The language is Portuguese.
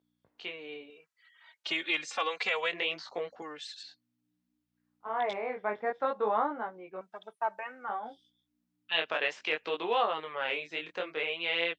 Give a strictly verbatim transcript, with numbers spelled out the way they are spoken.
Que, que eles falam que é o Enem dos concursos. Ah, é? Vai ter todo ano, amiga? Eu não tava sabendo, não. É, parece que é todo ano, mas ele também é